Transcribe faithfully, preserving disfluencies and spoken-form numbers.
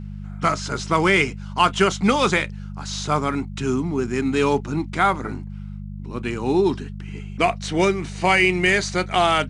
This is the way. I just knows it. A southern tomb within the open cavern. Bloody old it be. That's one fine mess that I'd